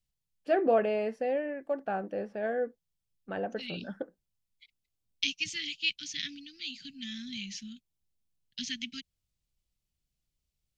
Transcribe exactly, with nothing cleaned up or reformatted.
Ser bore, ser cortante, ser mala Sí. persona. Es que, ¿sabes qué? O sea, a mí no me dijo nada de eso. O sea, tipo,